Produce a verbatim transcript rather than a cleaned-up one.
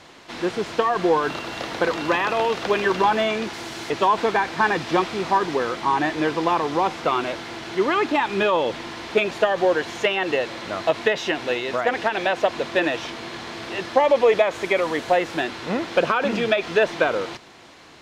This is starboard, but it rattles when you're running. It's also got kind of junky hardware on it, and there's a lot of rust on it. You really can't mill King Starboard or sand it no. efficiently. It's right. going to kind of mess up the finish. It's probably best to get a replacement. Mm-hmm. But how did you make this better?